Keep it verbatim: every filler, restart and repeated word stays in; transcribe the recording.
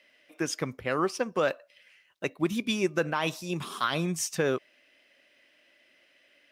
this comparison, but like, would he be the Nyheim Hines to